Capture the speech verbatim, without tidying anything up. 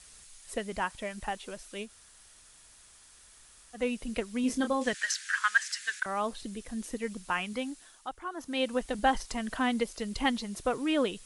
said the doctor impetuously. Whether you think it reasonable that this promise to the girl should be considered binding, a promise made with the best and kindest intentions, but really,